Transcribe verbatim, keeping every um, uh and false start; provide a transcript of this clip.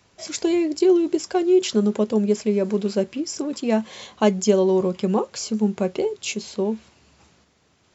что я их делаю бесконечно, но потом, если я буду записывать, я отделала уроки максимум по пять часов.